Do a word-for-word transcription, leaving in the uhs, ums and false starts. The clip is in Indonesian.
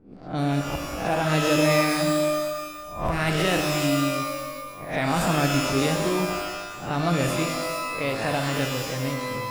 uh, cara ngajarnya ngajar di S M A sama di kuliah tuh sama gak sih kayak cara ngajar dosennya gitu?